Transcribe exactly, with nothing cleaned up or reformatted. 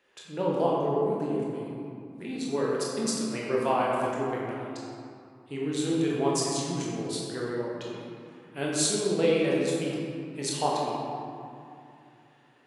no longer worthy of me." These words instantly revived the drooping knight. He resumed at once his usual superiority, and soon laid at his feet his haughty